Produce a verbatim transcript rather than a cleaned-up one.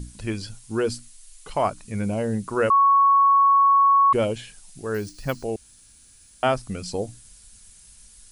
his wrist caught in an iron grip, gush, where his temple blast missile